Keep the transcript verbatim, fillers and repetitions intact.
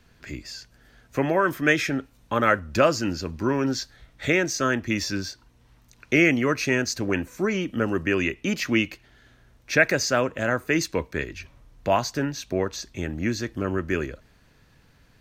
Peace. For more information on our dozens of Bruins hand-signed pieces and your chance to win free memorabilia each week, check us out at our Facebook page, Boston Sports and Music Memorabilia.